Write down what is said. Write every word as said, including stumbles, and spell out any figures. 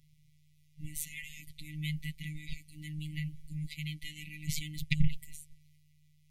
Mazara actualmente trabaja con el Milan como gerente de relaciones públicas.